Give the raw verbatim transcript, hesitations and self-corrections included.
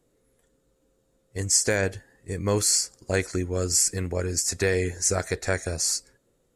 Instead, it most likely was in what is today Zacatecas.